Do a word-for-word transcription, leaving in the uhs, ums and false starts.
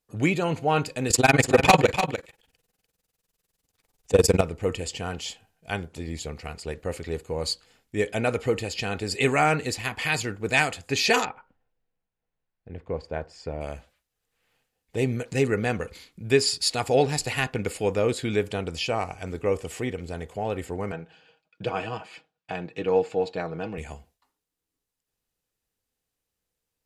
We don't want an Islamic republic. republic. There's another protest chant, and these don't translate perfectly, of course. The, another protest chant is, Iran is haphazard without the Shah. And of course, that's... Uh, they they remember, this stuff all has to happen before those who lived under the Shah and the growth of freedoms and equality for women die off, and it all falls down the memory hole.